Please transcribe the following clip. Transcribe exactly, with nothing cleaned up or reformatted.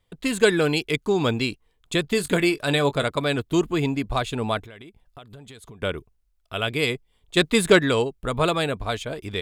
ఛత్తీస్గఢ్లోని ఎక్కువ మంది ఛత్తీస్గఢీ అనే ఒక రకమైన తూర్పు హిందీ భాషను మాట్లాడి అర్థం చేసుకుంటారు, అలాగే ఛత్తీస్గఢ్లో ప్రబలమైన భాష ఇదే.